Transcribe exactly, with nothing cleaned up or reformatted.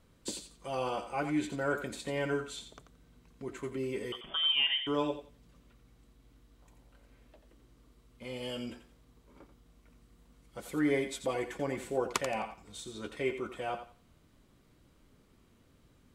Uh, I've used American Standards, which would be a drill, and a three eighths by twenty-four tap. This is a taper tap.